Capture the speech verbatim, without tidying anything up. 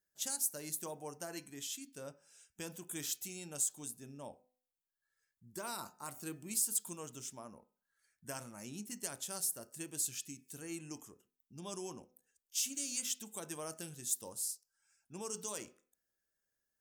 Aceasta este o abordare greșită pentru creștinii născuți din nou. Da, ar trebui să-ți cunoști dușmanul, dar înainte de aceasta trebuie să știi trei lucruri. Numărul unu. Cine ești tu cu adevărat în Hristos? Numărul doi.